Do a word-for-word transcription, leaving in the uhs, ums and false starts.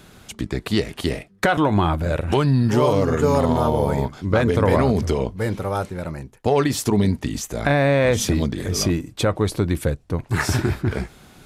Chi è? Chi è? Carlo Maver. Buongiorno. Buongiorno a voi. Ben benvenuto. Ben trovati veramente. Polistrumentista. Eh sì, dire, sì, c'ha questo difetto. Sì.